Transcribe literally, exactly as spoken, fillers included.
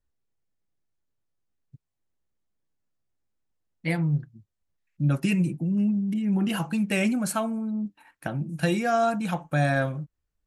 Em đầu tiên thì cũng đi muốn đi học kinh tế, nhưng mà xong cảm thấy ờ, đi học về